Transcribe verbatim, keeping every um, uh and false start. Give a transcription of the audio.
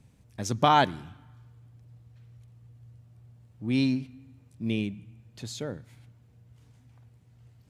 As a body, we need to serve.